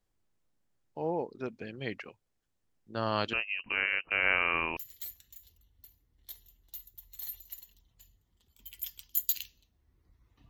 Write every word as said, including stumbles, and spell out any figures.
哦，在北美洲，那就